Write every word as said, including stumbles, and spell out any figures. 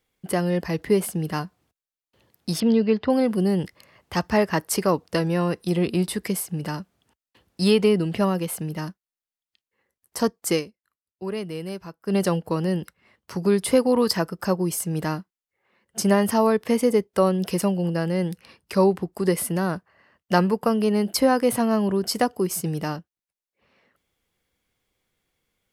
입장을 발표했습니다. 이십육 일 통일부는 답할 가치가 없다며 이를 일축했습니다. 이에 대해 논평하겠습니다. 첫째, 올해 내내 박근혜 정권은 북을 최고로 자극하고 있습니다. 지난 사월 폐쇄됐던 개성공단은 겨우 복구됐으나 남북관계는 최악의 상황으로 치닫고 있습니다.